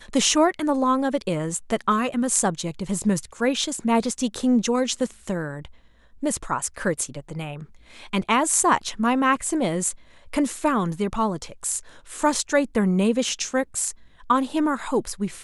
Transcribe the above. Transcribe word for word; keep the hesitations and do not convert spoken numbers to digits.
The short and the long of it is that I am a subject of His Most Gracious Majesty King George the Third. Miss Pross curtsied at the name. And as such, my maxim is, confound their politics, frustrate their knavish tricks, on him our hopes we